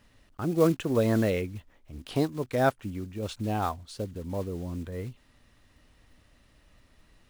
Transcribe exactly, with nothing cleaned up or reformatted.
"I'm going to lay an egg and can't look after you just now," said their mother one day.